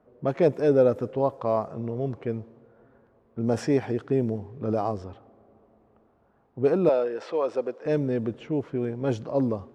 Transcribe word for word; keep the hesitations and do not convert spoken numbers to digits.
ما كانت قادرة تتوقع أنه ممكن المسيح يقيمه للعازر، وبيقول لها يسوع إذا بتآمني بتشوفي مجد الله.